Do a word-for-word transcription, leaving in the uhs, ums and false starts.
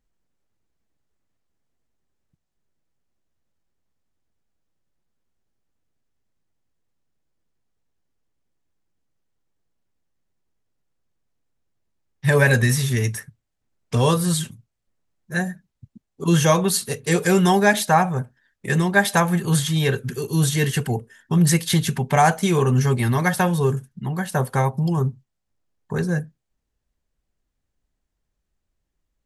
Eu era desse jeito. Todos, os- né, os jogos, eu, eu não gastava. Eu não gastava os dinheiro, os dinheiro, tipo, vamos dizer que tinha, tipo, prata e ouro no joguinho. Eu não gastava os ouro. Não gastava, ficava acumulando. Pois é.